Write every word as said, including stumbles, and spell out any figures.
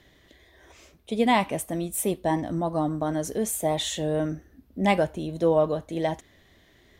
Úgyhogy én elkezdtem így szépen magamban az összes negatív dolgot, illetve